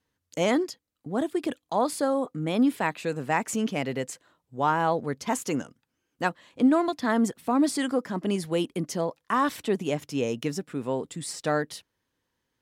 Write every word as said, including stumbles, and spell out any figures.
And what if we could also manufacture the vaccine candidates while we're testing them? Now, in normal times, pharmaceutical companies wait until after the F D A gives approval to start